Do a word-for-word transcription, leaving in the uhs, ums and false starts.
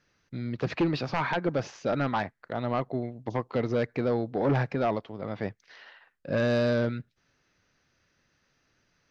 م- تفكير مش اصح حاجه، بس انا معاك، انا معاك وبفكر زيك كده وبقولها كده على طول، انا فاهم. أم،